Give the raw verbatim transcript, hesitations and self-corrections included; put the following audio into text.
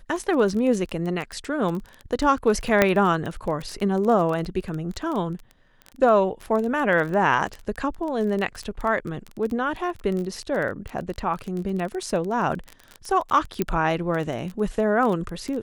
As there was music in the next room, the talk was carried on, of course, in a low and becoming tone, though, for the matter of that, the couple in the next apartment would not have been disturbed had the talking been ever so loud, so occupied were they with their own pursuits.